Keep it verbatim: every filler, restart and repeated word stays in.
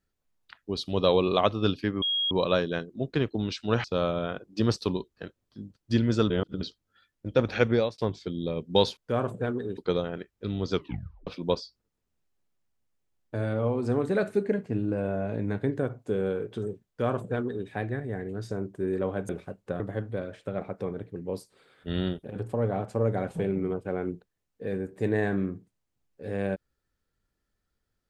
واسمه ده، والعدد اللي فيه بيبقى قليل يعني، ممكن يكون مش مريح، بس آه، دي ميزته يعني، دي الميزه اللي بتلمسه. انت بتحب ايه اصلا في الباص تعرف تعمل ايه؟ وكده يعني، إيه المميزات في الباص؟ آه، زي ما قلت لك فكرة ال- انك انت ت- ت- تعرف تعمل الحاجة، يعني مثلا ت- لو هنزل، حتى انا بحب اشتغل حتى وانا راكب الباص. امم. آه، بتفرج على اتفرج على فيلم مثلا، آه، تنام.